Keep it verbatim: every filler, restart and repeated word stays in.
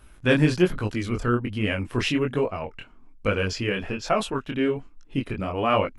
Then his difficulties with her began, for she would go out, but as he had his housework to do, he could not allow it.